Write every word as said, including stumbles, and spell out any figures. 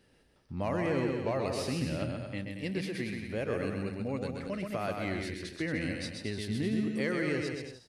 Mario Barlacina, an industry veteran with more than twenty-five years experience, is new areas